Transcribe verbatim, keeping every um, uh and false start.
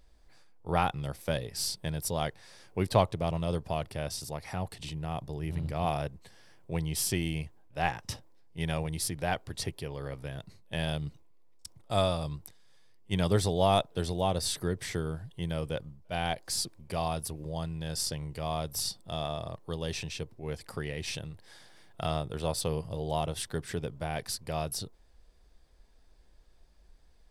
right in their face. And it's like we've talked about on other podcasts, is like, how could you not believe mm-hmm. in God when you see that, you know, when you see that particular event? And, um, you know, there's a lot, there's a lot of scripture, you know, that backs God's oneness and God's uh, relationship with creation. Uh, there's also a lot of scripture that backs God's